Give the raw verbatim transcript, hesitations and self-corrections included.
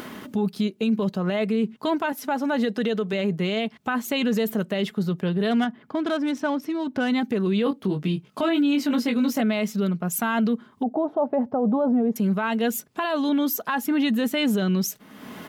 P U C em Porto Alegre, com participação da diretoria do B R D E, parceiros estratégicos do programa, com transmissão simultânea pelo YouTube. Com início no segundo semestre do ano passado, o curso ofertou duas mil e cem vagas para alunos acima de dezesseis anos.